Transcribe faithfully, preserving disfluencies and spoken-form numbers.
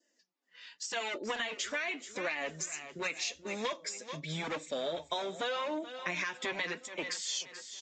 So when I tried Threads, which looks beautiful, although I have to admit it's